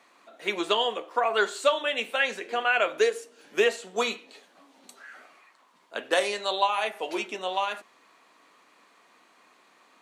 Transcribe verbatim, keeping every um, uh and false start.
He was on the cross. There's so many things that come out of this, this week. A day in the life, a week in the life.